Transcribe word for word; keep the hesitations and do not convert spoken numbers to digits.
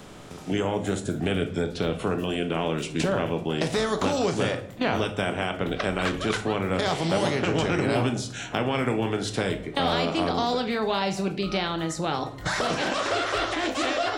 we all just admitted that uh, for a million dollars, we sure. probably if they were cool let, with let, it, yeah, let that happen. And I just wanted a, pay off a mortgage I, I, wanted, a woman's, I wanted a woman's take. No, uh, I think all of your wives would be down as well.